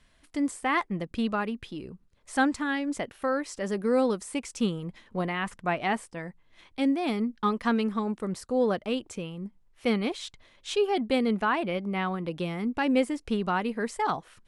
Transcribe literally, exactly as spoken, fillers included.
and sat in the Peabody pew, sometimes at first as a girl of sixteen when asked by Esther, and then, on coming home from school at eighteen, finished, she had been invited now and again by Missus Peabody herself.